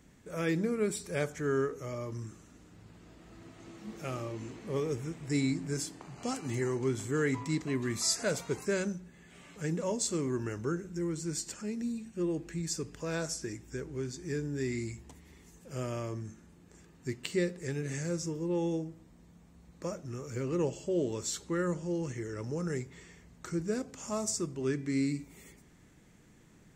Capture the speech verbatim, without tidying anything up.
I noticed after um, um, the, the this button here was very deeply recessed, but then I also remembered there was this tiny little piece of plastic that was in the um, the kit, and it has a little button, a little hole, a square hole here. I'm wondering, could that possibly be